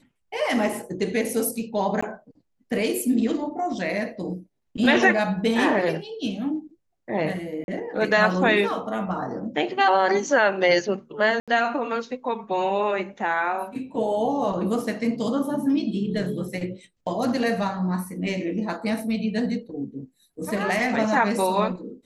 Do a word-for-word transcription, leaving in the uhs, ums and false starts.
É, mas tem pessoas que cobram três mil no projeto, em um Mas é, lugar bem é, pequenininho. é. É, O tem que dela valorizar foi. o trabalho. Tem que valorizar mesmo. Mas o dela pelo menos ficou bom e tal. Ficou, e você tem todas as medidas. Você pode levar no marceneiro, ele já tem as medidas de tudo. Você Ah, leva na coisa pessoa, boa.